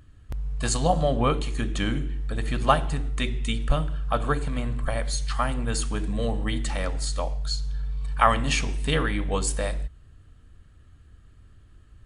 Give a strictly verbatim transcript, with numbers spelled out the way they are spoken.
There's a lot more work you could do, but if you'd like to dig deeper, I'd recommend perhaps trying this with more retail stocks. Our initial theory was that